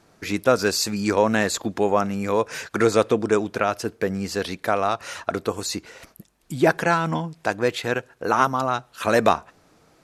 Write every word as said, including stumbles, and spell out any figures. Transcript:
žita ze svýho, ne skupovanýho, kdo za to bude utrácet peníze, říkala, a do toho si jak ráno, tak večer lámala chleba.